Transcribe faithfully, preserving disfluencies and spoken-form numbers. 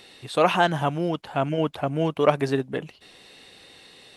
بصراحة انا هموت هموت هموت وراح جزيرة بالي.